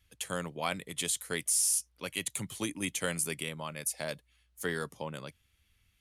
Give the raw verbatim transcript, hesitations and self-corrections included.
turn one, it just creates, like, it completely turns the game on its head for your opponent. Like,